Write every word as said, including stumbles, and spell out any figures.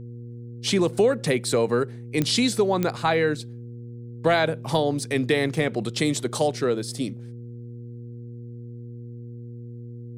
Sheila Ford takes over, and she's the one that hires Brad Holmes and Dan Campbell to change the culture of this team.